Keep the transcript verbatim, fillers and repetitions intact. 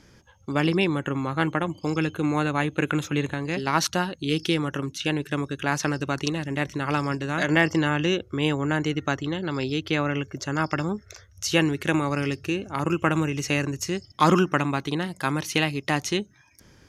வலிமை மற்றும் மகான் படம் பொங்கலுக்கு மோத வாய்ப்பு இருக்குன்னு சொல்லியிருக்காங்க. லாஸ்ட்டாக ஏகே மற்றும் சியான் விக்ரமுக்கு கிளாஸ் ஆனது பார்த்தீங்கன்னா ரெண்டாயிரத்தி நாலாம் ஆண்டு தான். ரெண்டாயிரத்தி நாலு மே ஒன்றாம் தேதி பார்த்தீங்கன்னா நம்ம ஏகே அவர்களுக்கு ஜனா படமும் சியான் விக்ரம் அவர்களுக்கு அருள் படமும் ரிலீஸ் ஆகிருந்துச்சு. அருள் படம் பார்த்தீங்கன்னா கமர்ஷியலாக ஹிட் ஆச்சு.